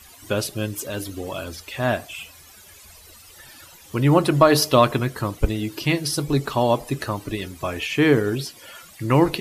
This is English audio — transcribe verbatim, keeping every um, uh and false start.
investments as well as cash. When you want to buy stock in a company, you can't simply call up the company and buy shares, nor can